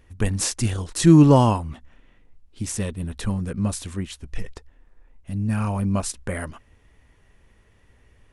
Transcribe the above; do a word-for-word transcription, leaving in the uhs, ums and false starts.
"You've been still too long," he said in a tone that must have reached the pit, "and now I must bear my